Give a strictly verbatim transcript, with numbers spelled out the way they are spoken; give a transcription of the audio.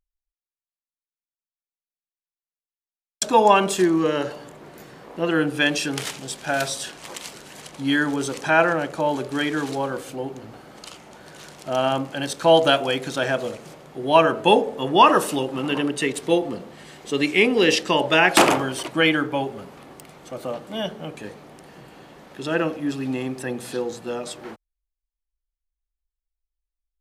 Let's go on to uh, another invention this past year was a pattern I call the Greater Water Floatman. Um, and it's called that way because I have a, a water boat, a water floatman that imitates boatman. So the English call backswimmers Greater Boatman. So I thought, eh, okay. Because I don't usually name things Phil's that.